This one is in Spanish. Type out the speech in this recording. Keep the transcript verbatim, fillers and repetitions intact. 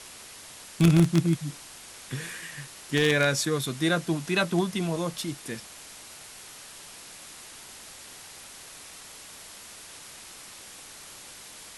Qué gracioso. Tira tu, tira tus últimos dos chistes.